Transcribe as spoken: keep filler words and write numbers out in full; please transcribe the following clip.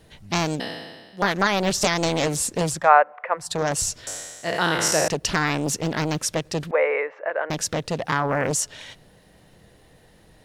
And what my understanding is, is God comes to us at unexpected times, in unexpected ways, at unexpected hours.